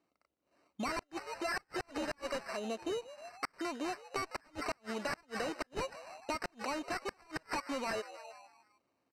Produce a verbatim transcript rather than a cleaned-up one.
मलाई विश्वास लागिरहेको छैन कि आफ्नो व्यस्त तालिका हुँदा हुँदै पनि तपाईँ बैठकमा आउन सक्नुभयो।